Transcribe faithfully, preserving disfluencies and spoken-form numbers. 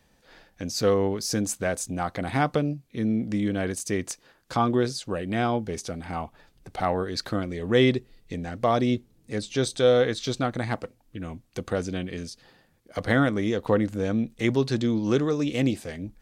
And so since that's not going to happen in the United States Congress right now, based on how the power is currently arrayed in that body, it's just uh, it's just not going to happen. You know, the president is apparently, according to them, able to do literally anything